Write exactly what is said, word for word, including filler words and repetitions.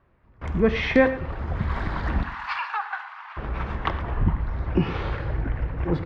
Yo shit.